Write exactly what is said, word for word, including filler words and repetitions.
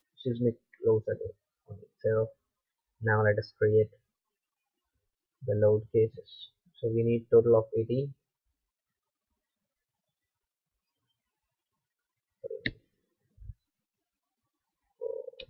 excuse me, close it on itself. Now let us create the load cases. So we need total of eighteen.